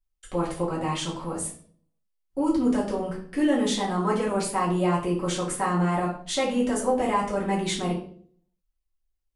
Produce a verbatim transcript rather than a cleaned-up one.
sportfogadásokhoz. Útmutatónk különösen a magyarországi játékosok számára segít az operátor megismerni